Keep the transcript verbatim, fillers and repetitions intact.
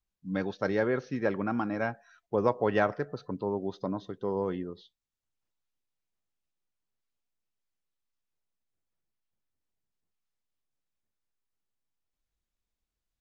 me gustaría ver si de alguna manera puedo apoyarte, pues con todo gusto, ¿no? Soy todo oídos.